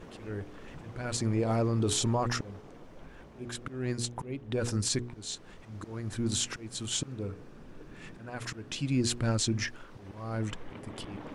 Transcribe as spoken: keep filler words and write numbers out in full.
in passing the island of Sumatra. We experienced great death and sickness in going through the Straits of Sunda, and after a tedious passage arrived at the Cape